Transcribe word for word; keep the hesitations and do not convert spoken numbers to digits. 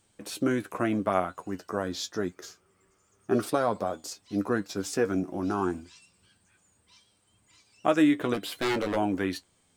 It's smooth cream bark with grey streaks, and flower buds in groups of seven or nine. Other eucalypts found along these